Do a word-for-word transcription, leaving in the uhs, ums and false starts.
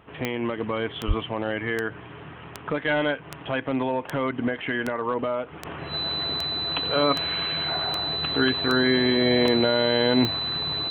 fifteen megabytes. There's this one right here. Click on it, type in the little code to make sure you're not a robot. F three three nine